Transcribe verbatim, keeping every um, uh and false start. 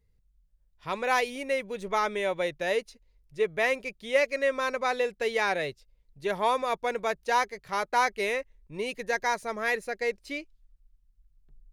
हमरा ई नहि बुझबामे अबैत अछि जे बैंक किएक नहि मानबा लेल तैयार अछि जे हम अपन बच्चाक खाताकेँ नीक जकाँ सम्हारि सकैत छी।